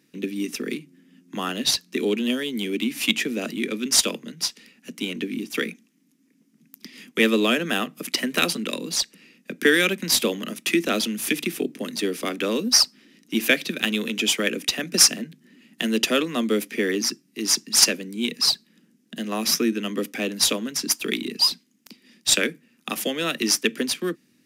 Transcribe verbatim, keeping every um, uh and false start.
end of year three minus the ordinary annuity future value of installments at the end of year three. We have a loan amount of ten thousand dollars, a periodic installment of two thousand fifty-four dollars and zero five cents, the effective annual interest rate of ten percent, and the total number of periods is seven years. And lastly, the number of paid installments is three years. So, our formula is the principal